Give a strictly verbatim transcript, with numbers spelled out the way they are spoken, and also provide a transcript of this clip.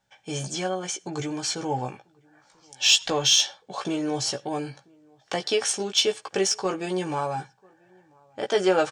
и сделалось угрюмо суровым. «Что ж», — ухмыльнулся он, — «таких случаев к прискорбию немало. Это дело